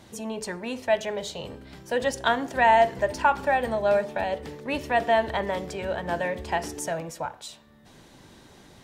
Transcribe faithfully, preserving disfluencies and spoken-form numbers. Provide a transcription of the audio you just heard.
You need to rethread your machine. So just unthread the top thread and the lower thread, rethread them, and then do another test sewing swatch.